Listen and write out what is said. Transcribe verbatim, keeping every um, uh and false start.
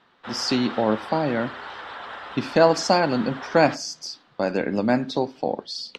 the sea or a fire, he fell silent impressed by their elemental force.